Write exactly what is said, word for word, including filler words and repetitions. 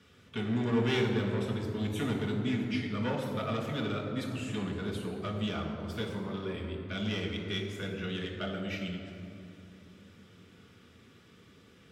il numero verde a vostra disposizione per dirci la vostra alla fine della discussione che adesso avviamo con Stefano Allievi, Allievi e Sergio Pallavicini.